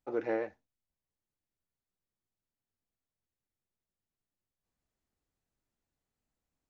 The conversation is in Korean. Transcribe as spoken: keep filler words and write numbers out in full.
생각을 해.